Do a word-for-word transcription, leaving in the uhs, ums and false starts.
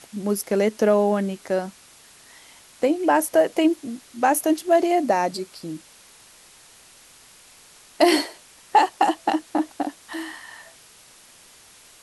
música eletrônica. Tem, basta, tem bastante variedade aqui.